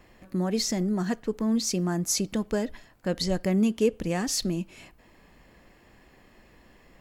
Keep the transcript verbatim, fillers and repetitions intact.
Morrison महत्वपूर्ण सीमांत सीटों पर कब्जा करने के प्रयास में